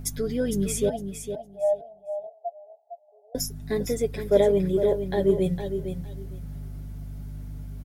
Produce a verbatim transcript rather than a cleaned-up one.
Estudio inicial antes de que fuera vendido a Vivendi.